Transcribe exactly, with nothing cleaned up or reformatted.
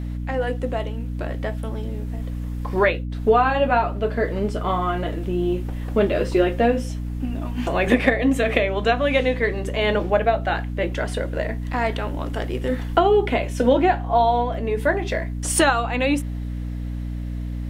I like the bedding, but definitely a new bed. Great. What about the curtains on the windows? Do you like those? No. Don't like the curtains? Okay, we'll definitely get new curtains. And what about that big dresser over there? I don't want that either. Okay, so we'll get all new furniture. So I know you